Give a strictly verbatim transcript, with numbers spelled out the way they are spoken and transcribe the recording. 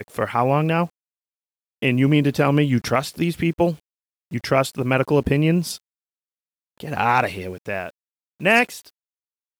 for how long now? And you mean to tell me you trust these people? You trust the medical opinions? Get out of here with that. Next.